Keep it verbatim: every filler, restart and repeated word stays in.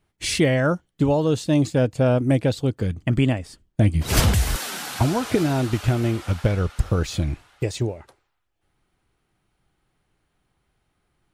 share, do all those things that uh, make us look good. And be nice. Thank you. I'm working on becoming a better person. Yes, you are.